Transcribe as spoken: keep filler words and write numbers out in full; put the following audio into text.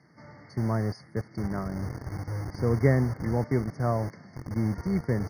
to minus fifty-nine. So again, you won't be able to tell the defense